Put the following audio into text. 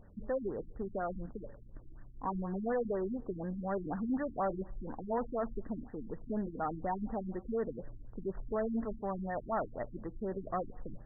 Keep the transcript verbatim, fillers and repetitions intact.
thirtieth, two thousand six. On Memorial Day weekend, more than one hundred artists from all across the country descended on downtown Decatur to display and perform their art at the Decatur Art Center.